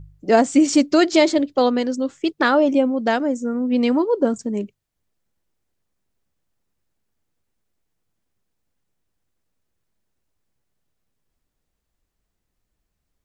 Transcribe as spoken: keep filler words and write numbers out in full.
Eu assisti tudinho achando que pelo menos no final ele ia mudar, mas eu não vi nenhuma mudança nele.